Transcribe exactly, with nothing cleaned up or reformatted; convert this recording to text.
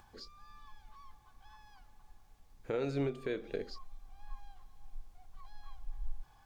Hören Sie mit Fairplex.